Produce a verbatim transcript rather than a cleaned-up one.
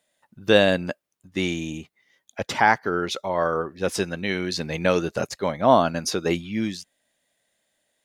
then the attackers are, that's in the news and they know that that's going on. And so they use